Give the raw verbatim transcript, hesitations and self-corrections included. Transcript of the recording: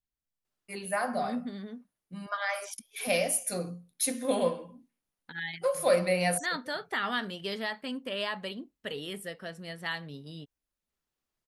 Eles adoram. Uhum. Mas de resto, tipo, Ai, não foi bem assim. não, total, amiga. Eu já tentei abrir empresa com as minhas amigas.